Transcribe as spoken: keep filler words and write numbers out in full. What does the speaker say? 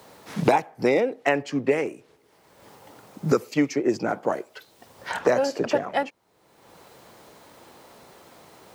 Back then and today, the future is not bright. That's the challenge.